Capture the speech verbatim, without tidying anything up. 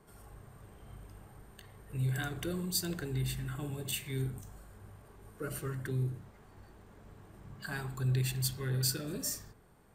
and you have terms and condition, how much you prefer to have conditions for your service.